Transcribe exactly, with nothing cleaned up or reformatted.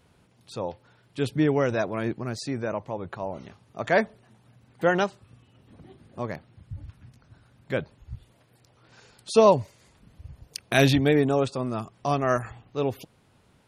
So just be aware of that. When I when I see that, I'll probably call on you. Okay? Fair enough? Okay. Good. So, as you maybe noticed on the on our little